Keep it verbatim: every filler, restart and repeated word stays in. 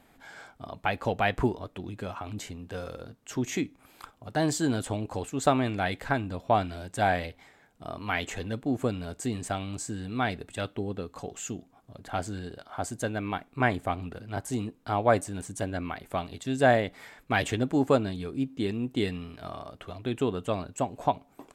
呃 buy call buy put、呃、赌一个行情的出去、呃、但是呢从口数上面来看的话呢，在呃买权的部分呢，自营商是卖的比较多的口数，呃、他是他是站在卖卖方的，那自营啊外资呢是站在买方，也就是在买权的部分呢有一点点呃土洋对坐的状状况。